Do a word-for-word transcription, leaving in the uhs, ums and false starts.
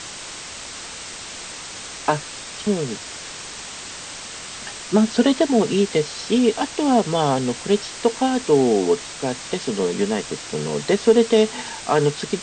あ、そう。ま、それでもいいですし、あとは、まあ、あの、クレジットカードを使って、そのユナイテッドの、で、それで、あの、月